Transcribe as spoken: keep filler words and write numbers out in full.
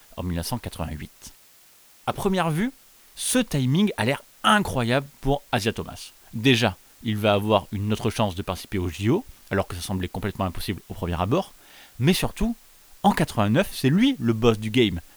en mille neuf cent quatre-vingt-huit. À première vue, ce timing a l'air incroyable pour Asia Thomas. Déjà, il va avoir une autre chance de participer aux J O, alors que ça semblait complètement impossible au premier abord, mais surtout, en quatre-vingt-neuf, c'est lui le boss du game.